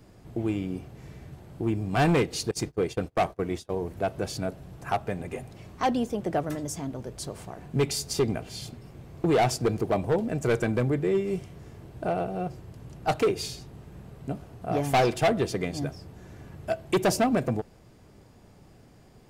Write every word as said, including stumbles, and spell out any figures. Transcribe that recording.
we we manage the situation properly so that does not happen again. How do you think the government has handled it so far? Mixed signals. We asked them to come home and threaten them with a uh, a case, no, uh, yes. file charges against yes. them. Uh, it has now metamorphosed.